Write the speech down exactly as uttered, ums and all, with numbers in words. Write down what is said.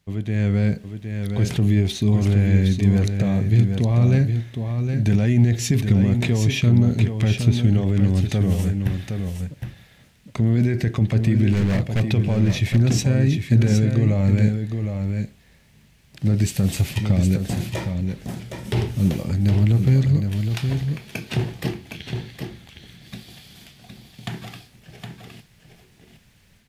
Vedere, vedere questo visore di realtà virtuale, virtuale della Inexif marchio Ocean, il prezzo sui nove virgola novantanove. Come vedete è compatibile da quattro pollici fino a sei ed è regolare la distanza focale. Allora andiamo ad aprirlo, andiamo ad aprirlo.